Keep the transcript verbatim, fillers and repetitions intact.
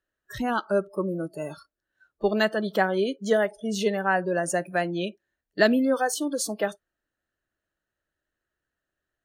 Créer un hub communautaire. Pour Nathalie Carrier, directrice générale de la Z A C Vanier, l'amélioration de son quartier